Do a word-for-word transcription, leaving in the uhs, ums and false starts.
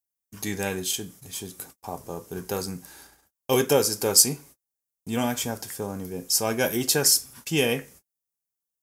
do that, it should it should pop up, but it doesn't. Oh, it does. It does. See, you don't actually have to fill any of it. So I got H S P A,